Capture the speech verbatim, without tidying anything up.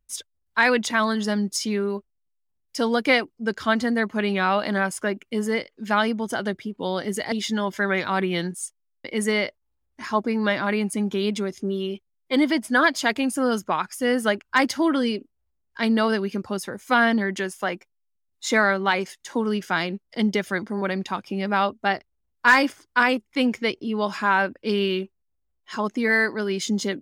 I would challenge them to to look at the content they're putting out and ask, like, is it valuable to other people? Is it educational for my audience? Is it helping my audience engage with me? And if it's not checking some of those boxes, like I totally, I know that we can post for fun or just like share our life, totally fine and different from what I'm talking about. But I, I think that you will have a healthier relationship